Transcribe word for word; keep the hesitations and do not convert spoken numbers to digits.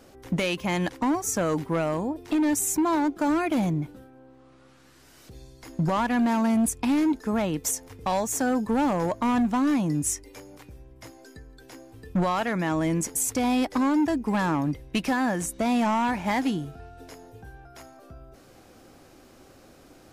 They can also grow in a small garden. Watermelons and grapes also grow on vines. Watermelons stay on the ground because they are heavy.